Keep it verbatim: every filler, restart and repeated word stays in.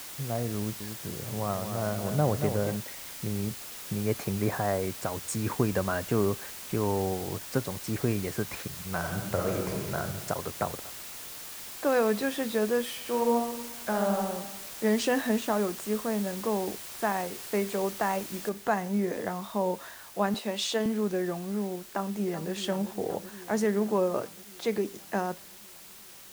原来如此，哇，那那我觉得你你也挺厉害，找机会的嘛，就就这种机会也是挺难得，也挺难找得到的。对，我就是觉得说，呃，人生很少有机会能够在非洲待一个半月，然后完全深入的融入当地人的生活，而且如果这个呃